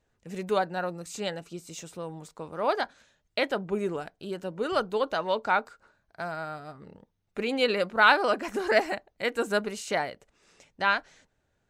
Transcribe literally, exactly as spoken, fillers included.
в ряду однородных членов есть еще слово мужского рода, это было. И это было до того, как э, приняли правило, которое это запрещает. Да?